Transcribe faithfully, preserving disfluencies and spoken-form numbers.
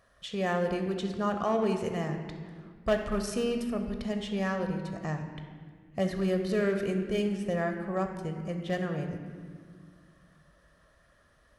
potentiality which is not always in act, but proceeds from potentiality to act, as we observe in things that are corrupted and generated.